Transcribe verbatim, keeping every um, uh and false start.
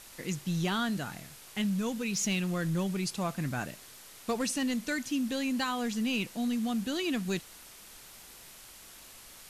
is beyond dire, and nobody's saying a word, nobody's talking about it. But we're sending thirteen billion dollars in aid, only one billion dollars of which